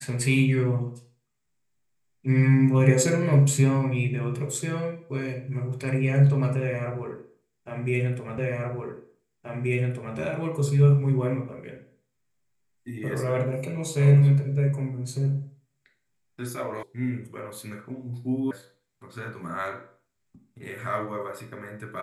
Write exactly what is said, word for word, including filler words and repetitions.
sencillo. Mm, podría ser una opción y de otra opción, pues me gustaría el tomate de árbol. También el tomate de árbol. También el tomate de árbol cocido es muy bueno también. Y Pero es la verdad es que no sé, no me sabroso. trata de convencer. Es sabroso. Mm, bueno, si no es como un jugo, no sé, tomar es agua básicamente